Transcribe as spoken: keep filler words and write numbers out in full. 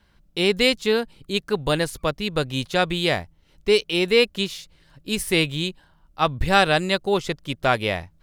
एह्‌दे च इक बनस्पति बगीचा बी ऐ ते एह्‌दे किश हिस्से गी अभयारण्य घोशत कीता गेआ ऐ।